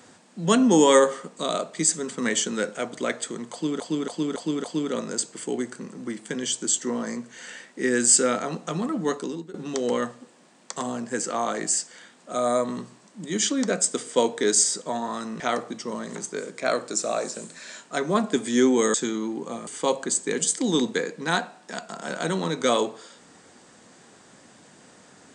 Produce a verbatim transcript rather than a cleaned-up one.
One more uh, piece of information that I would like to include, include, include, include, include on this before we can we finish this drawing is uh, I, I want to work a little bit more on his eyes. Um, usually that's the focus on character drawing, is the character's eyes, and I want the viewer to uh, focus there just a little bit. Not, I, I don't want to go